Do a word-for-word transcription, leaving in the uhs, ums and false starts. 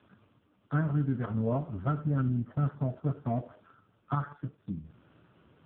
un rue de Vernois, vingt et un mille cinq cent soixante Arques-sur-Tille